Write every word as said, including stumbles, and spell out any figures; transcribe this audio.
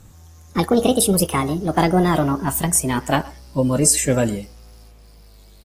Alcuni critici musicali lo paragonarono a Frank Sinatra o Maurice Chevalier.